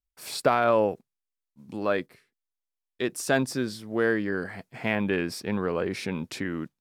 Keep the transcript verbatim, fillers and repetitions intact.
style, like, it senses where your hand is in relation to